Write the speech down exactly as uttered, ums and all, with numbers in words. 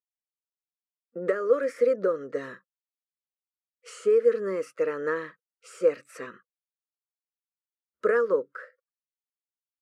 Долорес Редонда. Северная сторона сердца. Пролог.